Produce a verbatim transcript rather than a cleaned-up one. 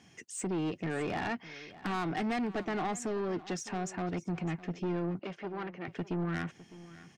city area. Um, and then, but then also like just tell us how they can connect with you if people want to connect with you more.